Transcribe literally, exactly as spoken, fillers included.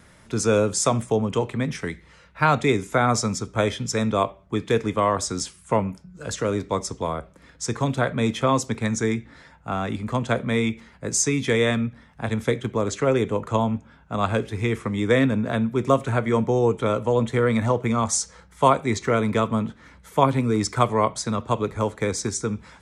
deserves some form of documentary. How did thousands of patients end up with deadly viruses from Australia's blood supply? So contact me, Charles Mackenzie. Uh, you can contact me at c j m at infected blood australia dot com, and I hope to hear from you then. And, and we'd love to have you on board uh, volunteering and helping us fight the Australian government, fighting these cover-ups in our public healthcare system,